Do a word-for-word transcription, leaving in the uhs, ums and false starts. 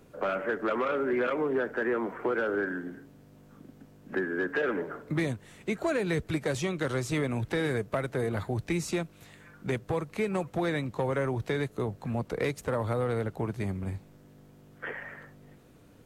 Para reclamar, digamos, ya estaríamos fuera del... De, de término. Bien, ¿y cuál es la explicación que reciben ustedes de parte de la justicia de por qué no pueden cobrar ustedes como ex trabajadores de la Curtiembre?